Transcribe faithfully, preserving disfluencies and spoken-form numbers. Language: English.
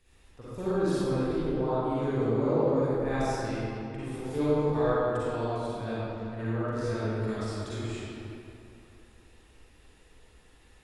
The third is when people want either the will or the capacity to fulfill the part which belongs to them in a representative constitution.